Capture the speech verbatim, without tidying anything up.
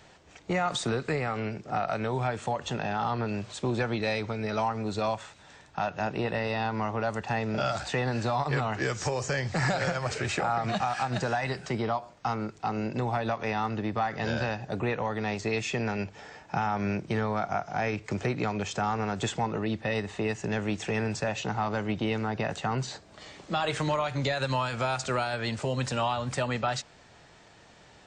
Yeah, absolutely, and I know how fortunate I am, and I suppose every day when the alarm goes off at, at eight A M or whatever time uh, training's on. Yeah, or, poor thing. Yeah, that must be shocking. Um, I, I'm delighted to get up and, and know how lucky I am to be back into yeah. a great organisation, and um, you know, I, I completely understand, and I just want to repay the faith in every training session I have, every game I get a chance. Marty, from what I can gather, my vast array of informants in Ireland tell me basically